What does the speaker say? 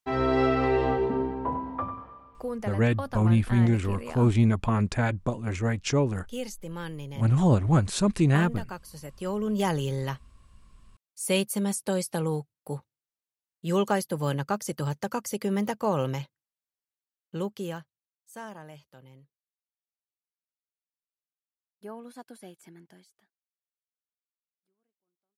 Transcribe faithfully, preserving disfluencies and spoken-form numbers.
The red bony fingers were closing upon Tad Butler's right shoulder when all at once something happened. Joulun jäljillä. seitsemästoista luukku. Julkaistu vuonna kaksituhattakaksikymmentäkolme. Lukija Saara Lehtonen. Joulusatu seitsemäntoista.